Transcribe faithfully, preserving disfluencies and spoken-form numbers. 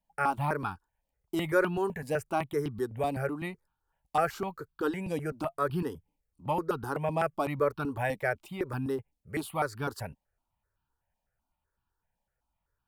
आधारमा, एगरमोन्ट जस्ता केही विद्वानहरूले अशोक कलिङ्ग युद्धअघि नै बौद्ध धर्ममा परिवर्तन भएका थिए भन्ने विश्वास गर्छन्।